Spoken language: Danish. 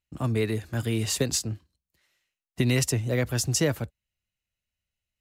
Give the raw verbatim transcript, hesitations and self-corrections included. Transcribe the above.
og Mette Marie Svendsen. Det næste, jeg kan præsentere for